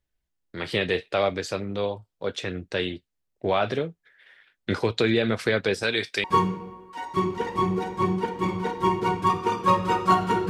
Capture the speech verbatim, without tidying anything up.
Imagínate, estaba pesando ochenta y cuatro y justo hoy día me fui a pesar y estoy